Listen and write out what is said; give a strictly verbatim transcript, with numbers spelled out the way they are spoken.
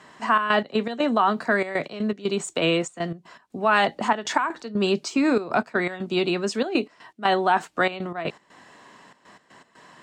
had a really long career in the beauty space. And what had attracted me to a career in beauty was really my left brain, right